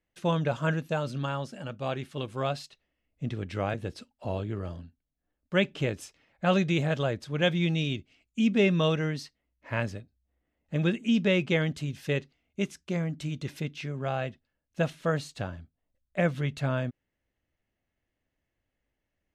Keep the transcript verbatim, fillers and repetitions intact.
Formed one hundred thousand miles and a body full of rust into a drive that's all your own. Brake kits, L E D headlights, whatever you need, eBay Motors has it. And with eBay Guaranteed Fit, it's guaranteed to fit your ride the first time, every time.